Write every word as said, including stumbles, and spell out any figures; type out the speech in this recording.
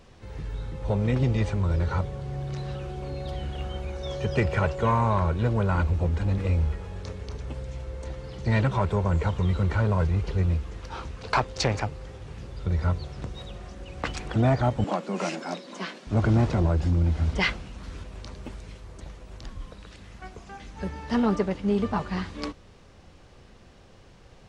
ผมนี่ยินดีเสมอนะครับจะติดขัดก็เรื่องเวลาของผมเท่านั้นเองยังไงต้องขอตัวก่อนครับผมมีคนไข้รออยู่ที่คลินิกครับเชิญครับสวัสดีครับคุณแม่ครับผมขอตัวก่อนนะครับจ้ะแล้วคุณแม่จะรอที่นู้นนะครับจ้ะท่านรองจะไปที่นี่หรือเปล่าคะ